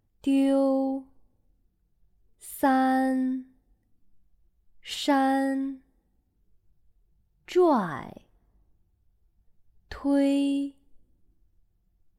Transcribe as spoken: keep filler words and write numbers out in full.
丢三山拽推